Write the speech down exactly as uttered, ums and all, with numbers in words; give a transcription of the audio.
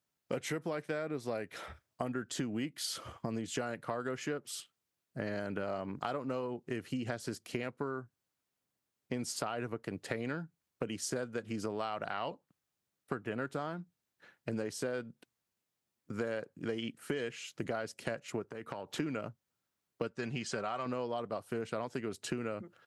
a trip like that is like under two weeks on these giant cargo ships. And um, I don't know if he has his camper inside of a container, but he said that he's allowed out for dinner time. And they said that they eat fish. The guys catch what they call tuna. But then he said, I don't know a lot about fish. I don't think it was tuna.